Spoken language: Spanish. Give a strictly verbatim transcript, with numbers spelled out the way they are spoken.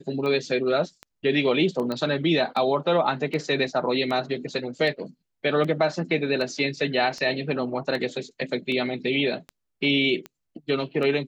cúmulo de células, yo digo, listo, no son en vida, abórtalo antes que se desarrolle más, yo que sé, en un feto. Pero lo que pasa es que desde la ciencia ya hace años se nos muestra que eso es efectivamente vida. Y yo no quiero ir en